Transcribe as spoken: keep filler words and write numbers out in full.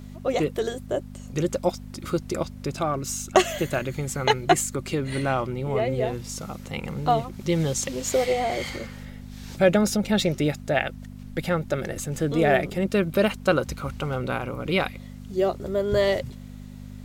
Och jättelitet. Det, det är lite sjuttio-åttio-tals-aktigt här. Det finns en discokula och neonljus och allting. Men ja. det, det är mysigt. Det är så det är. För de som kanske inte är jättebekanta med dig sedan tidigare, mm. kan du inte berätta lite kort om vem du är och vad du gör? Ja, men